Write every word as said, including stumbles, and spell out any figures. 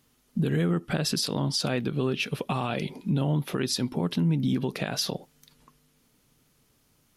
The river passes alongside the village of Eye, known for its important medieval castle.